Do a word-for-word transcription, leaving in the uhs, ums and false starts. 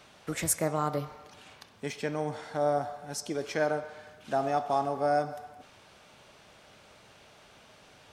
české vlády. Ještě jednou hezký večer, dámy a pánové.